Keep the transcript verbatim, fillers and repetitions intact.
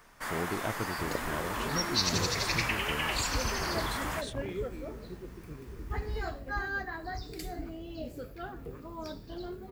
For the appetitive flower should not be used as single grains.